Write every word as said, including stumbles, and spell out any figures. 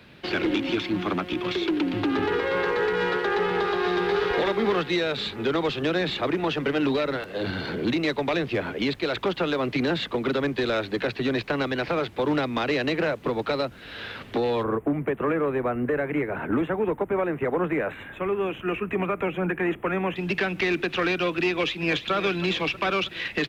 Servicios informativos. Hola, muy buenos días de nuevo, señores. Abrimos en primer lugar eh, línea con Valencia. Y es que las costas levantinas, concretamente las de Castellón, están amenazadas por una marea negra provocada por un petrolero de bandera griega. Luis Agudo, COPE Valencia, buenos días. Saludos. Los últimos datos de que disponemos indican que el petrolero griego siniestrado, el Nisos Paros, está